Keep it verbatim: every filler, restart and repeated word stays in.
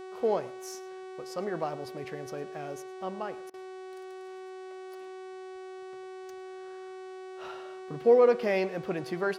coins, what some of your Bibles may translate as a mite. But the poor widow came and put in two very